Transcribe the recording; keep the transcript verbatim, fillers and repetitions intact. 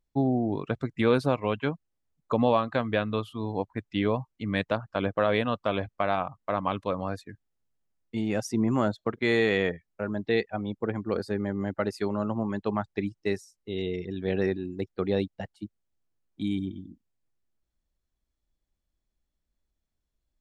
su respectivo desarrollo, cómo van cambiando sus objetivos y metas, tal vez para bien o tal vez para, para mal, podemos decir. Y así mismo es porque realmente a mí, por ejemplo, ese me, me pareció uno de los momentos más tristes, eh, el ver el- la historia de Itachi. Y